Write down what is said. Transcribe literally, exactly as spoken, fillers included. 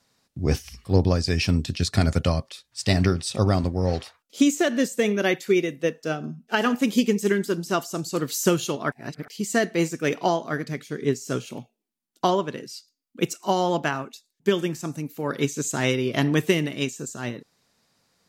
with globalization to just kind of adopt standards around the world. He said this thing that I tweeted that um, I don't think he considers himself some sort of social architect. He said basically all architecture is social. All of it is. It's all about building something for a society and within a society.